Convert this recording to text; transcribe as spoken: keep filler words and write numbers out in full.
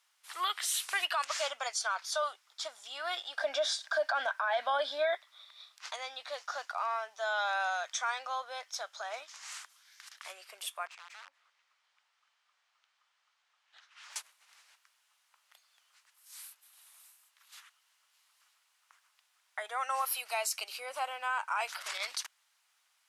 It looks pretty complicated, but it's not. So to view it, you can just click on the eyeball here, and then you could click on the triangle bit to play, and you can just watch it. I don't know if you guys could hear that or not. I couldn't.